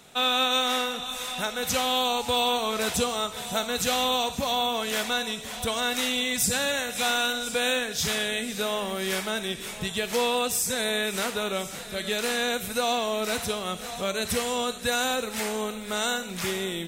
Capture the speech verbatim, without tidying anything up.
همه جا بار تو هم، همه جا پای منی، تو انیس قلب شیدای منی. دیگه قصه ندارم تا گرفتار تو هم، کار تو درمون من بیم.